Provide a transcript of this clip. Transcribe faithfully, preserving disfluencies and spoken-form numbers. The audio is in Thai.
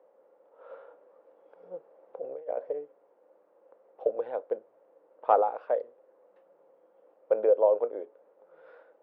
ผมไม่อยากให้ผมไม่อยากเป็นภาระใครมันเดือดร้อนคนอื่น